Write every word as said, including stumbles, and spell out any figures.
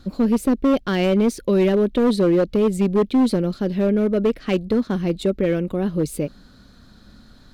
অংশ হিচাপে আই N S ঐৰাৱতৰ জৰিয়তে জিবুতিৰ জনসাধাৰণৰ বাবে খাদ্য সাহায্য প্ৰেৰণ কৰা হৈছে।